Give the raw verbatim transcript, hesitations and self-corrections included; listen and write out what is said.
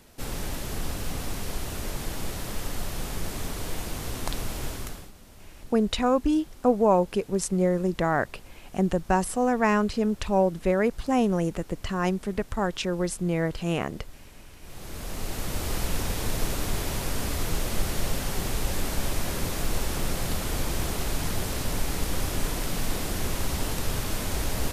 When Toby awoke, it was nearly dark, and the bustle around him told very plainly that the time for departure was near at hand.